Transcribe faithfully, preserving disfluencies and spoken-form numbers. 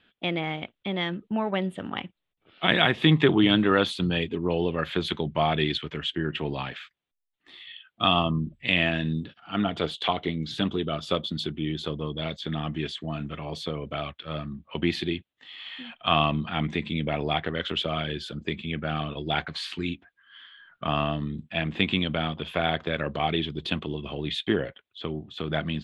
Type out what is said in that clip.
in a in a more winsome way? I, I think that we underestimate the role of our physical bodies with our spiritual life. Um, and I'm not just talking simply about substance abuse, although that's an obvious one, but also about um, obesity. Um, I'm thinking about a lack of exercise. I'm thinking about a lack of sleep. Um, I'm thinking about the fact that our bodies are the temple of the Holy Spirit. So, so that means